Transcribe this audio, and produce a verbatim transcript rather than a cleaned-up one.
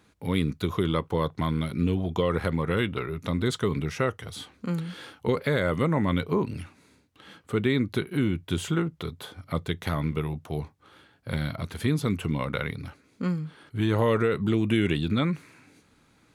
Och inte skylla på att man nog har hemorrojder, utan det ska undersökas. Mm. Och även om man är ung. För det är inte uteslutet att det kan bero på eh, att det finns en tumör där inne. Mm. Vi har blod i urinen.